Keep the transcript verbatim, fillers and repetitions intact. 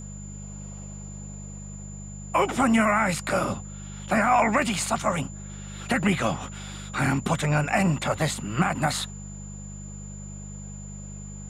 Open your eyes, girl. They are already suffering. Let me go. I am putting an end to this madness.